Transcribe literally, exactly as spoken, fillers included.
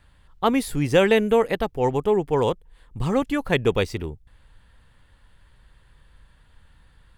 আমি ছুইজাৰলেণ্ডৰ এটা পৰ্বতৰ ওপৰত ভাৰতীয় খাদ্য পাইছিলোঁ।